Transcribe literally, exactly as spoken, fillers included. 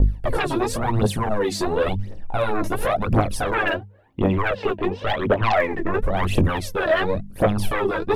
because of this winless run recently, and the fact that perhaps they were, you know, you're actually been slightly behind in the promotion race, that um, fans feel that